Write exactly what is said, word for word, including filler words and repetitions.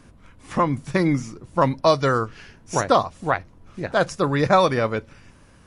from things from other right. stuff. Right. Yeah. That's the reality of it.